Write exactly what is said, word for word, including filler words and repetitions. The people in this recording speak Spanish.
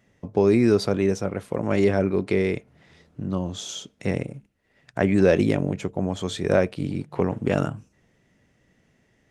ha podido salir esa reforma y es algo que nos eh, ayudaría mucho como sociedad aquí colombiana.